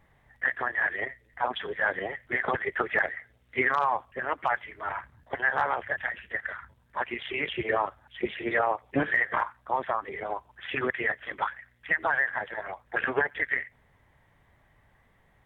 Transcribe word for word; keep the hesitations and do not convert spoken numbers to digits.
တိုက်တွန်းကြတယ်တောင်းဆိုကြတယ်မိခေါ်တွေထုတ်ကြတယ်ဒီတော့ကျွန်တော်ပါတီမှာခုနကလောက်ဆက်ဆိုင်ရှိတဲ့ကပါတီရှိရှိရောရှိရှိရောမြို့နယ်ကကောင်းဆောင်တွေရောရှိဝတ်တရားကျင်းပါတယ်ကျင်းပတဲ့အခါကျတော့ဘယ်လိုပဲဖြစ်ဖြစ်